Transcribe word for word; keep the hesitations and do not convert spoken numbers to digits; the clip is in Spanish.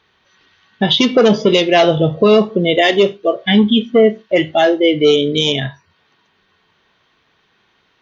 Allí fueron celebrados los juegos funerarios por Anquises, el padre de Eneas.